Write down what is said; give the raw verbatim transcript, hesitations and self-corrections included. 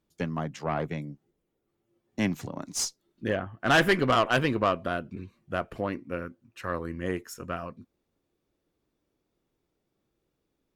been my driving influence. Yeah, and I think about I think about that that point that Charlie makes about